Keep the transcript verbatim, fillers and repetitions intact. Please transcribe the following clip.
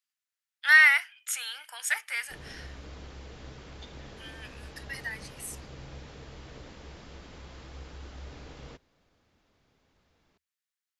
É, sim, com certeza. Hum, muito verdade isso.